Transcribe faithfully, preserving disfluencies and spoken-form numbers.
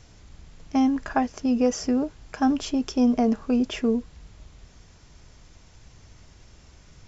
M Karthigesu Kum Chee Kin and Hoey Choo